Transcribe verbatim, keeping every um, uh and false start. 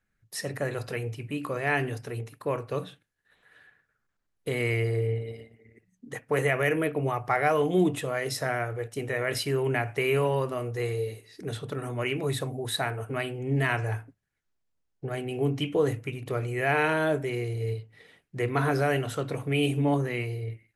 cerca de los treinta y pico de años, treinta y cortos, eh, después de haberme como apagado mucho a esa vertiente de haber sido un ateo donde nosotros nos morimos y somos gusanos, no hay nada, no hay ningún tipo de espiritualidad, de, de más allá de nosotros mismos, de